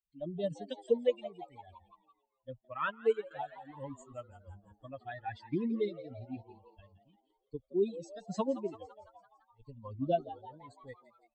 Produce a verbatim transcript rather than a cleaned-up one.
लंबे अरसे तक सुनने के लिए भी तैयार है। जब कुरान में ये कहा हम सूरह बयान खुलफाए राशिदीन में एक जमहूरी हुकूमत कायम की तो कोई इसका तसव्वुर भी नहीं करता, लेकिन मौजूदा ज़माने में इसको